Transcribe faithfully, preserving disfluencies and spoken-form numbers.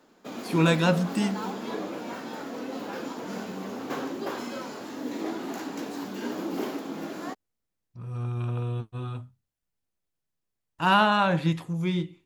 Sur la gravité. Euh... Ah, j'ai trouvé.